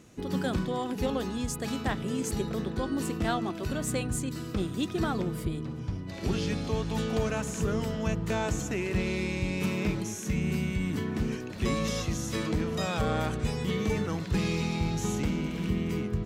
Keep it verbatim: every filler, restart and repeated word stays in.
Do cantor, violonista, guitarrista e produtor musical matogrossense Henrique Maluf. Hoje todo coração é cacerense, deixe-se levar e não pense